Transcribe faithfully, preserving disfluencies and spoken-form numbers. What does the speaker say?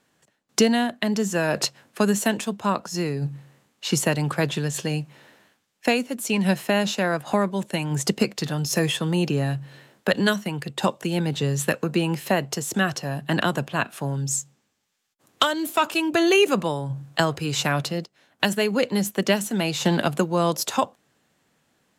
"Dinner and dessert for the Central Park Zoo," she said incredulously. Faith had seen her fair share of horrible things depicted on social media, but nothing could top the images that were being fed to Smatter and other platforms. "Unfucking believable!" L P shouted as they witnessed the decimation of the world's top